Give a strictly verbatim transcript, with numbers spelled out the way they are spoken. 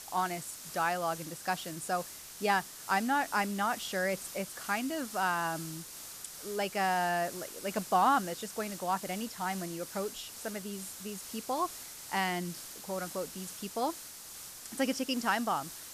honest dialogue and discussion. So yeah, I'm not I'm not sure. It's it's kind of um, like a like a bomb that's just going to go off at any time when you approach some of these these people and quote unquote these people. It's like a ticking time bomb.